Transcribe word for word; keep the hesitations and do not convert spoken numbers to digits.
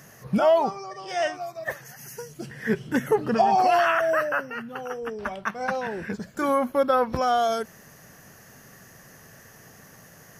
No! no, no, no yes! No, no, no, no. I'm gonna oh, no, I fell. Do it for the vlog.